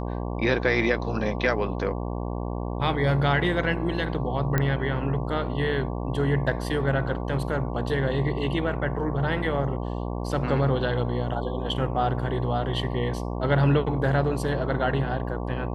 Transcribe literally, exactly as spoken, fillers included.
इधर का एरिया घूम लें, क्या बोलते हो? हाँ भैया, गाड़ी अगर रेंट मिल जाएगा तो बहुत बढ़िया भैया। हम लोग का ये जो ये टैक्सी वगैरह करते हैं उसका बचेगा, एक एक ही बार पेट्रोल भराएंगे और सब कवर हम्म। हो जाएगा भैया। राजा नेशनल पार्क, हरिद्वार, ऋषिकेश। अगर हम लोग देहरादून से अगर गाड़ी हायर करते हैं